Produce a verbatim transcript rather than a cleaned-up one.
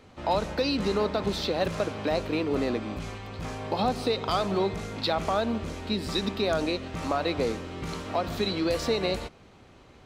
और कई दिनों तक उस शहर पर ब्लैक रेन होने लगी। बहुत से आम लोग जापान की जिद के आगे मारे गए और फिर यूएसए ने